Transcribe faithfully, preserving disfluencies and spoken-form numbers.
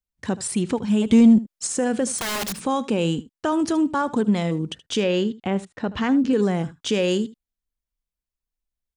及伺服器端 server-side 科技，當中包括 Node.js 及 Angular J。